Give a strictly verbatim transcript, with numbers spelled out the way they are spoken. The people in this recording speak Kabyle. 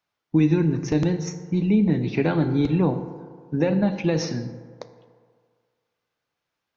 Wid ur nettamen s tilin n kra n Yillu, ddren ɣef lasen.